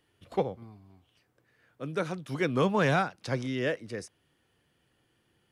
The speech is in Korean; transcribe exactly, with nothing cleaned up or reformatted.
있고 음. 언덕 한 두 개 넘어야 자기의 이제